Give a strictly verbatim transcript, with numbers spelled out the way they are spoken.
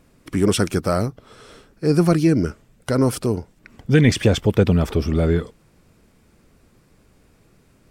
πηγαίνω σε αρκετά, ε, δεν βαριέμαι. Κάνω αυτό. Δεν έχεις πιάσει ποτέ τον εαυτό σου, δηλαδή?